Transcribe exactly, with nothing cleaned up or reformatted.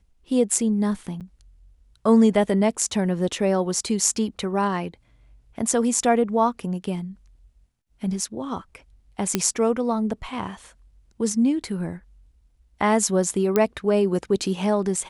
He had seen nothing, only that the next turn of the trail was too steep to ride, and so he started walking again. And his walk, as he strode along the path, was new to her, as was the erect way with which he held his